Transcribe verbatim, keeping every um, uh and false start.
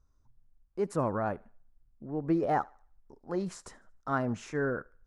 It's all right. We'll be at least, I am sure,